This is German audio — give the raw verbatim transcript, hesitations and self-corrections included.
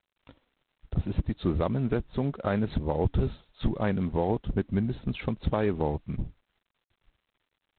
Das ist die Zusammensetzung eines Wortes zu einem Wort mit mindestens schon zwei Worten.